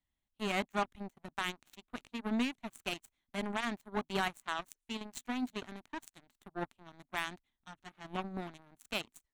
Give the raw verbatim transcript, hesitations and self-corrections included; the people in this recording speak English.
Here, dropping to the bank, she quickly removed her skates, then ran toward the ice house, feeling strangely unaccustomed to walking on the ground after her long morning on skates,